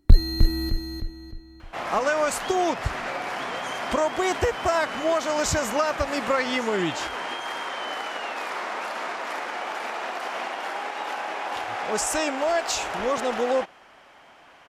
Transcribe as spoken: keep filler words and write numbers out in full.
Але ось тут пробити так може лише Златан Ібрагімович. Ось цей матч можна було